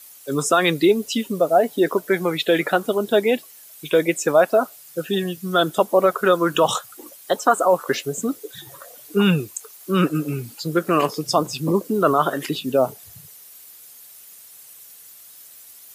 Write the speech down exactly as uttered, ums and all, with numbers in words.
Ich muss sagen, in dem tiefen Bereich, hier, guckt euch mal, wie steil die Kante runtergeht. Wie steil geht's hier weiter? Da fühle ich mich mit meinem Top-Water-Kühler wohl doch etwas aufgeschmissen. Mm, mm, mm, mm. Zum Glück nur noch so zwanzig Minuten, danach endlich wieder